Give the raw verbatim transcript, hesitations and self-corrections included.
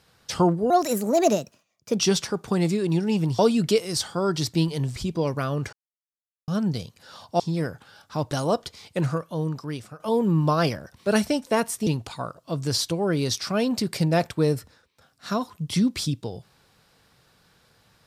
Her world is limited to just her point of view, and you don't even, all you get is her just being in people around her bonding. All here, how developed in her own grief, her own mire. But I think that's the part of the story, is trying to connect with, how do people